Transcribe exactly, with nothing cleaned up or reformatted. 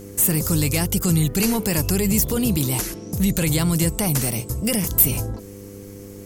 essere collegati con il primo operatore disponibile. Vi preghiamo di attendere. Grazie.